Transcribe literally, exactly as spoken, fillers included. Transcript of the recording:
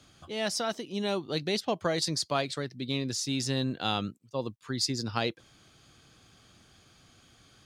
Yeah, so I think, you know, like baseball pricing spikes right at the beginning of the season um, with all the preseason hype.